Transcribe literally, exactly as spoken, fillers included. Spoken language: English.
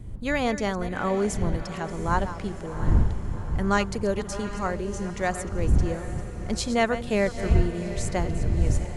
Your Aunt Ellen always wanted to have a lot of people around, and liked to go to tea parties and dress a great deal, and she never cared for reading or studying music.